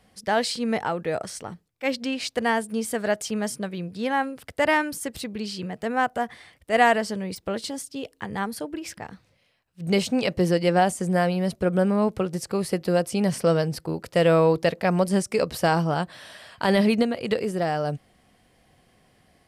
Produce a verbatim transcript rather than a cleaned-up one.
s dalšími audio-osla. Každých čtrnáct dní se vracíme s novým dílem, v kterém si přiblížíme témata, která rezonují společností a nám jsou blízká. V dnešní epizodě vás seznámíme s problémovou politickou situací na Slovensku, kterou Terka moc hezky obsáhla, a nahlídneme i do Izraele.